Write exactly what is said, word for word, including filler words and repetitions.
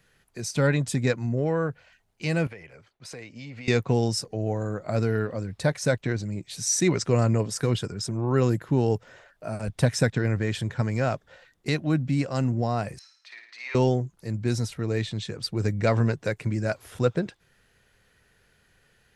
is starting to get more innovative, say e-vehicles or other other tech sectors. I mean, just see what's going on in Nova Scotia. There's some really cool uh, tech sector innovation coming up. It would be unwise to deal in business relationships with a government that can be that flippant